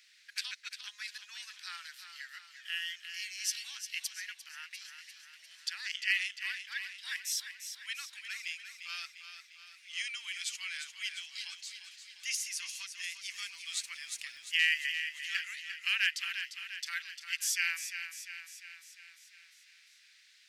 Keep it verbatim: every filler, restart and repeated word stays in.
Top, I mean, the northern part of Europe, and it is hot. It's been a balmy, warm day, and no, no complaints. We're not complaining, but you know in Australia, we know hot. This is a hot day, even on the Australian scale. Yeah, yeah, yeah. Would you agree? Oh, no, totally, totally. It's, um...